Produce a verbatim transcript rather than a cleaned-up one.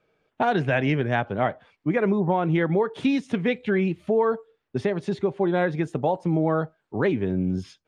How does that even happen? All right, we got to move on here. More keys to victory for the San Francisco forty-niners against the Baltimore Ravens.